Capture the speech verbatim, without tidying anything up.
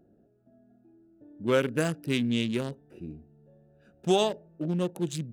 Guardate i miei occhi. Può uno così